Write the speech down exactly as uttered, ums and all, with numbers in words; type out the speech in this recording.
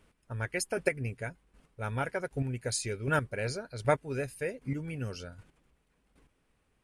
Amb aquesta tècnica, la marca de comunicació d'una empresa es va poder fer lluminosa.